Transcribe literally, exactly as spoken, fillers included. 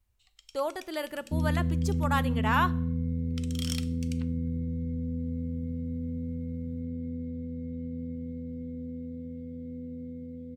தோட்டத்துல இருக்கிற பூவெல்லாம் பிச்சு போடாதீங்கடா.